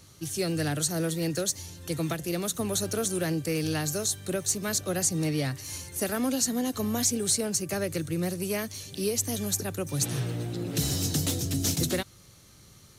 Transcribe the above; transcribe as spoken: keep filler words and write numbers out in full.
edición de La Rosa de los Vientos que compartiremos con vosotros durante las dos próximas horas y media. Cerramos la semana con más ilusión, si cabe, que el primer día, y esta es nuestra propuesta. Esperamos